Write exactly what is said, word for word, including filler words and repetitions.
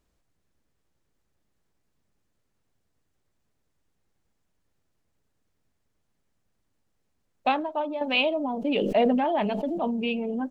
có nó có giá vé đúng không? Ví dụ em đó là nó tính công viên, nó